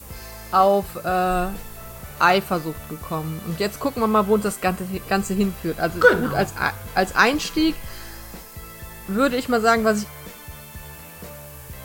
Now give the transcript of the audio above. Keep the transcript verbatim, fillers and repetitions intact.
auf äh, Eifersucht gekommen. Und jetzt gucken wir mal, wo uns das Ganze, Ganze hinführt. Also genau. Gut, als, als Einstieg würde ich mal sagen, was ich